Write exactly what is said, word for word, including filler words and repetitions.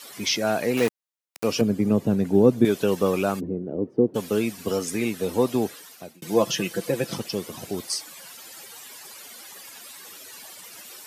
תשעה אלף. שלוש המדינות הנגועות ביותר בעולם הן ארצות הברית, ברזיל והודו. הדיווח של כתבת חדשות החוץ.